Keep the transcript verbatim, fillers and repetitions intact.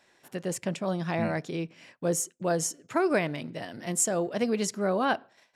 that this controlling hierarchy was was programming them. And so I think we just grow up